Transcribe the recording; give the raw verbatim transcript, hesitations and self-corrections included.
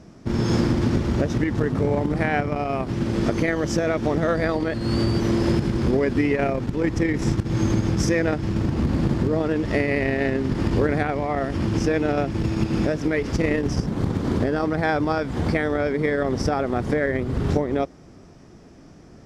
That should be pretty cool. I'm gonna have uh, a camera set up on her helmet with the uh, Bluetooth Sena running, and we're gonna have our Sena S M H tens, and I'm gonna have my camera over here on the side of my fairing pointing up